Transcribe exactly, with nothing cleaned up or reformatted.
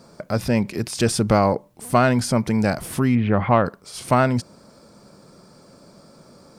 I think it's just about finding something that frees your heart, finding